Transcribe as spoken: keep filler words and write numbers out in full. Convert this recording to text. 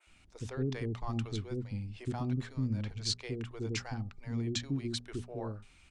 The third day Pont was with me, he found a coon that had escaped with a trap nearly two weeks before.